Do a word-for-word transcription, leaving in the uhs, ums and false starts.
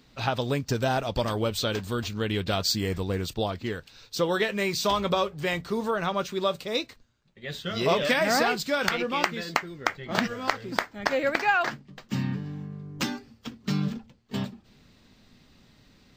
have a link to that up on our website at virgin radio dot c a, the latest blog here. So we're getting a song about Vancouver and how much we love cake? I guess so. Yeah. Okay, right. Sounds good. one hundred Monkeys. Vancouver. one hundred Monkeys. Okay, here we go.